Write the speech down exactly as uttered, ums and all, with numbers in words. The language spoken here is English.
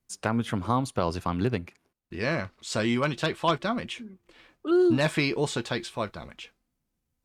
It's damage from harm spells if I'm living. Yeah, so you only take five damage. Ooh. Neffy also takes five damage.